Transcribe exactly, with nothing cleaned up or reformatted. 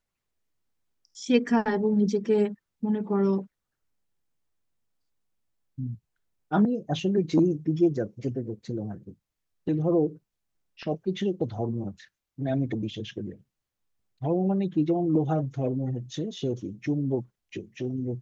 শেখা এবং নিজেকে মনে করো। হুম। আমি আসলে যেই দিকে যা- যেতে চাচ্ছিলাম আর কি, যে ধরো সবকিছুর একটা ধর্ম আছে, মানে আমি তো বিশ্বাস করি। ধর্ম মানে কি, যেমন লোহার ধর্ম হচ্ছে সে কি চুম্বক, চু- চুম্বক